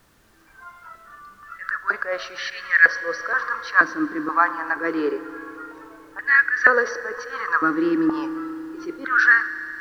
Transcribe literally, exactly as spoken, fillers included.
Это горькое ощущение росло с каждым часом пребывания на галере. Она оказалась потеряна во времени и теперь уже